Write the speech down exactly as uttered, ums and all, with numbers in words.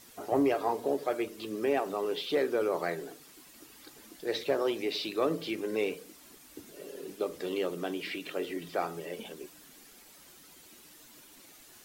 Première rencontre avec Guimer dans le ciel de Lorraine. L'escadrille des cigognes qui venait euh, d'obtenir de magnifiques résultats, mais avec